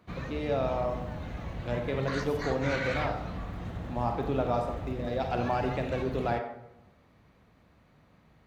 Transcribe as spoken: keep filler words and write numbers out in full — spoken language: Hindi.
कि घर के मतलब जो कोने होते हैं ना, वहाँ पे तू लगा सकती है, या अलमारी के अंदर भी तो लाइट